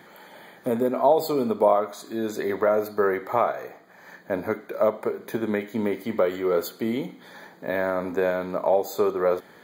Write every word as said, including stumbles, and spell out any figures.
And then also in the box is a Raspberry Pi, and hooked up to the Makey Makey by U S B, and then also the Raspberry